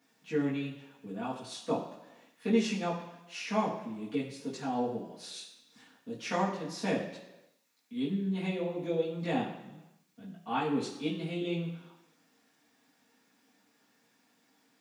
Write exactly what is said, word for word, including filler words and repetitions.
journey without a stop, finishing up sharply against the tower horse. The chart had said, inhale going down, and I was inhaling